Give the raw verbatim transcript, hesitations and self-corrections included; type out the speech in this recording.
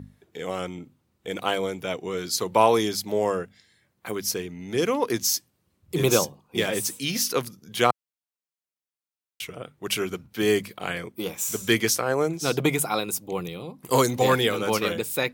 on an island that was so Bali is more, I would say, middle. It's, it's middle. Yeah, yes. It's east of Java, which are the big island. Yes, the biggest islands. No, the biggest island is Borneo. Oh, in Borneo, yeah, in that's Borneo. right. The sec-